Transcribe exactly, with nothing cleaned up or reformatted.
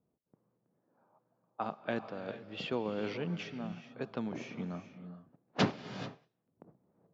А эта веселая женщина – это мужчина.